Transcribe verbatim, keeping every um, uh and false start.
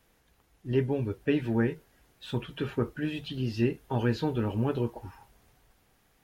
Les bombes Paveway sont toutefois plus utilisées en raison de leur moindre coût.